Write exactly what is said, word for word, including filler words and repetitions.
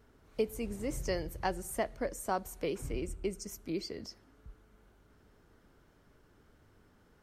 Its existence as a separate subspecies is disputed.